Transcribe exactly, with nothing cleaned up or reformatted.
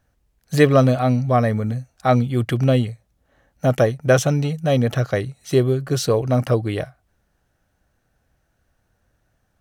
जेब्लानो आं बानाय मोनो, आं इउटुब नायो, नाथाय दासान्दि नायनो थाखाय जेबो गोसोआव नांथाव गैया।